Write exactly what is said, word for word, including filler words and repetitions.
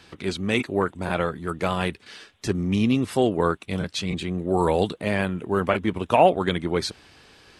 is Make Work Matter, your guide to meaningful work in a changing world. And we're inviting people to call. We're going to give away some